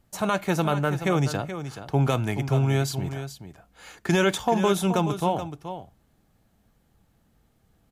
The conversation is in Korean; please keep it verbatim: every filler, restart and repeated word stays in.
산악회에서 만난 회원이자 동갑내기 동료였습니다. 그녀를 처음 본 순간부터